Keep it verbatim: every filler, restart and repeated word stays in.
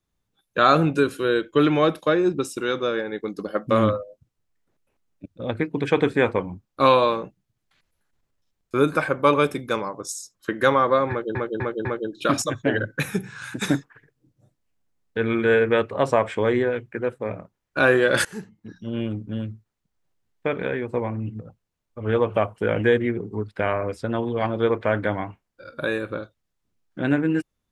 يعني كنت في كل المواد كويس، بس الرياضة يعني كنت بحبها. امم. اكيد كنت شاطر فيها طبعا. اه، فضلت أحبها لغاية الجامعة، بس في الجامعة بقى ما ما كانتش أحسن حاجة. اللي بقت اصعب شويه كده ف أيوة. امم امم. فرق، ايوه طبعا. الرياضه بتاعت اعدادي وبتاع ثانوي عن الرياضه بتاع الجامعه. أيوة فعلا. انا بالنسبه